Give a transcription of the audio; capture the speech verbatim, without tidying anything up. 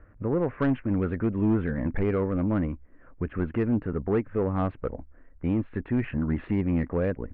The little Frenchman was a good loser and paid over the money, which was given to the Blakeville Hospital, the institution receiving it gladly.